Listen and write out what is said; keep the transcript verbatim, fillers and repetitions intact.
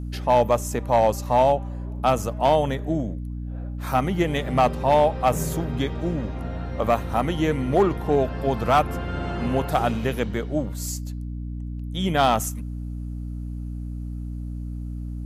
ها و سپاس ها از آن او، همه نعمت ها از سوی او و همه ملک و قدرت متعلق به اوست. این است